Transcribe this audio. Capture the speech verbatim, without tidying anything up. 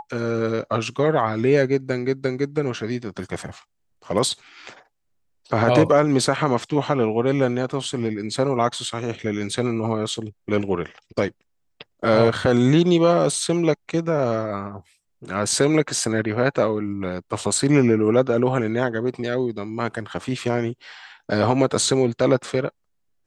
آه، أشجار عالية جدا جدا جدا وشديدة الكثافة. خلاص. اه. فهتبقى المساحة مفتوحة للغوريلا إن هي توصل للإنسان، والعكس صحيح للإنسان إن هو يصل للغوريلا. طيب. آه اه. خليني بقى أقسم لك كده، أقسم لك السيناريوهات أو التفاصيل اللي الولاد قالوها، لأن هي عجبتني أوي ودمها كان خفيف يعني. آه هم اتقسموا لثلاث فرق.